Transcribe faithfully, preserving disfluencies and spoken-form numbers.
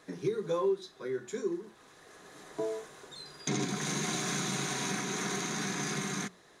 And here goes player two.